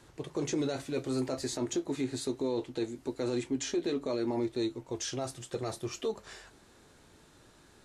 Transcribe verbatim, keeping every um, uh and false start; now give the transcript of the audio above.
Bo to kończymy na chwilę prezentację samczyków. Ich jest około, tutaj pokazaliśmy trzy tylko, ale mamy tutaj około trzynaście czternaście sztuk.